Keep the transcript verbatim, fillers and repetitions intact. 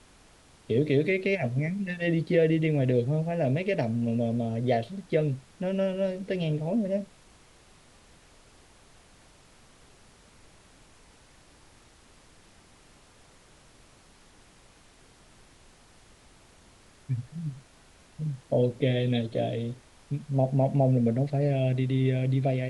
kiểu kiểu cái cái hầm ngắn để, để đi chơi, đi đi ngoài đường, không phải là mấy cái đầm mà mà, mà dài tới chân, nó nó, nó tới ngang gối rồi đó. Ok nè trời, mong mong mong là mình không phải ờ, đi đi ờ, đi vay ai